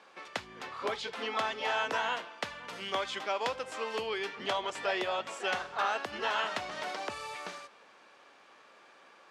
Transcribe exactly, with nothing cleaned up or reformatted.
Хочет внимания она, ночью кого-то целует, днем остается одна.